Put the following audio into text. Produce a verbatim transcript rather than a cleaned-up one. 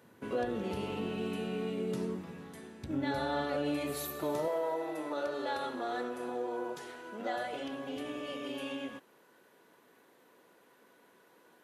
baliw. Nais kong malaman mo na iniibig